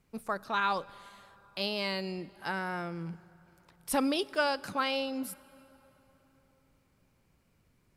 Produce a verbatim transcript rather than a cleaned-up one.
for clout. And um, Tamika claims